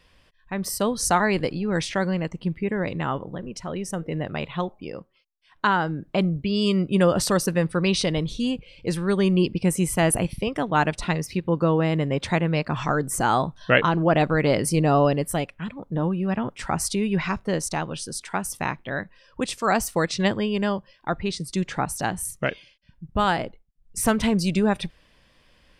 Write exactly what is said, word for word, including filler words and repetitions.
I'm so sorry that you are struggling at the computer right now, but let me tell you something that might help you. Um, and being, you know, a source of information. And he is really neat because he says, I think a lot of times people go in and they try to make a hard sell right. on whatever it is, you know, and it's like, I don't know you. I don't trust you. You have to establish this trust factor, which for us, fortunately, you know, our patients do trust us. Right. But sometimes you do have to